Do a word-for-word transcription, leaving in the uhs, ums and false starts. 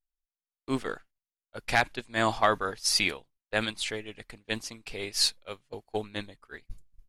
Hoover, a captive male harbor seal, demonstrated a convincing case of vocal mimicry.